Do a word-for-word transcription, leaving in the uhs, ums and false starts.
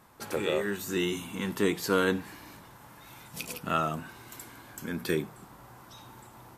Okay, here's the intake side. Um, intake